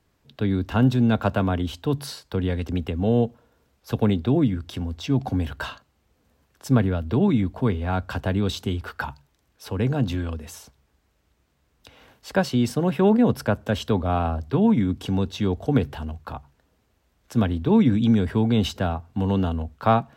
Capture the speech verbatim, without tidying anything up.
という単純な塊一つ取り上げてみても、そこにどういう気持ちを込めるか、つまりはどういう声や語りをしていくか、それが重要です。しかしその表現を使った人がどういう気持ちを込めたのか、つまりどういう意味を表現したものなのか